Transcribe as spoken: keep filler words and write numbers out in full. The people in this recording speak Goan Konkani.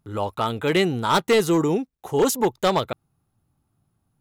लोकांकडेन नातें जोडूंक खोस भोगता म्हाका.